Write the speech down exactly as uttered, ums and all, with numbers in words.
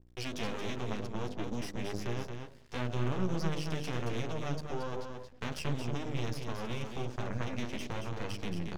جراید و مطبوعات به گوش میرسه، در دوران گذشته جراید و مطبوعات بخش مهمی از تاریخ و فرهنگ کشور را تشکیل میدن.